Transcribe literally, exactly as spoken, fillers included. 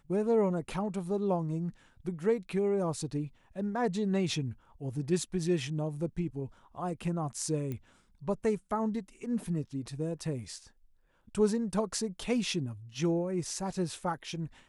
whether on account of the longing, the great curiosity, imagination, or the disposition of the people, I cannot say, but they found it infinitely to their taste. 'Twas intoxication of joy, satisfaction,